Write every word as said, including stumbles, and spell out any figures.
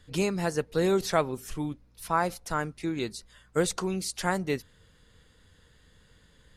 The game has a player travel through five time periods, rescuing stranded